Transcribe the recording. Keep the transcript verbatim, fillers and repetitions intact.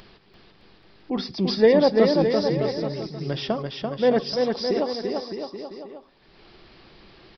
ur tettmeslay ara tasent maca ma la testeqsiɣ